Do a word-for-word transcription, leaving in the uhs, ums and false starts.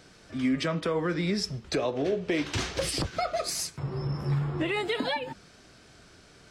You jumped over these double baked.